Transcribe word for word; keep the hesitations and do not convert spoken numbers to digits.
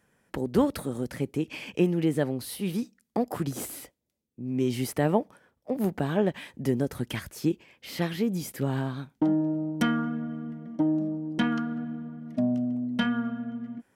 pour d'autres retraités et nous les avons suivis en coulisses. Mais juste avant, on vous parle de notre quartier chargé d'histoire.